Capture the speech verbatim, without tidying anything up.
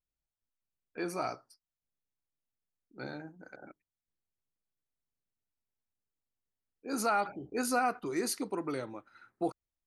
Exato, né? Exato, exato, esse que é o problema.